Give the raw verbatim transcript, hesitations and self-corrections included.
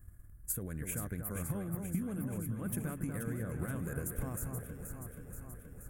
So when you're shopping for a home, you want to know as much about the area around it as possible.